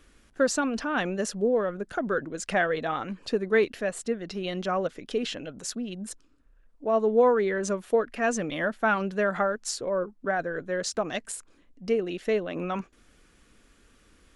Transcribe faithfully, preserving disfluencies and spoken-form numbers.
For some time this war of the cupboard was carried on, to the great festivity and jollification of the Swedes, while the warriors of Fort Casimir found their hearts, or rather their stomachs, daily failing them.